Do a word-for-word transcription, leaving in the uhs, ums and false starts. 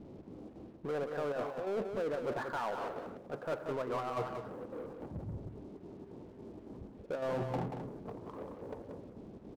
We're going to fill that whole plate up with a house, a custom Lego house. So,